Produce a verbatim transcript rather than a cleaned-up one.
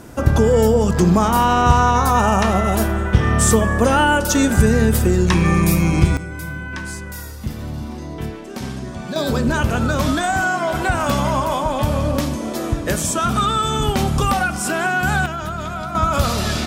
A cor do mar, só pra te ver feliz. Não é nada, não, não, não. É só um coração